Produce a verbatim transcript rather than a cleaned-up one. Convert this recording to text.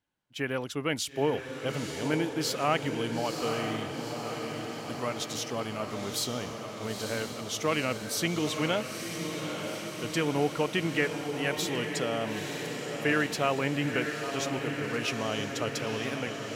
Jed, Alex, we've been spoiled, haven't we? I mean, this arguably might be the greatest Australian Open we've seen. I mean, to have an Australian Open singles winner, that Dylan Alcott didn't get the absolute um, fairy tale ending, but just look at the resume in totality and the